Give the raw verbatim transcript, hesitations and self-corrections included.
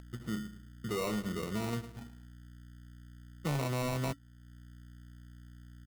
なんだな。